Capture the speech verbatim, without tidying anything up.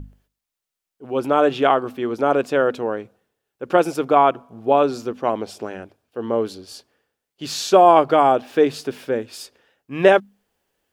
It was not a geography. It was not a territory. The presence of God was the promised land for Moses. He saw God face to face. Never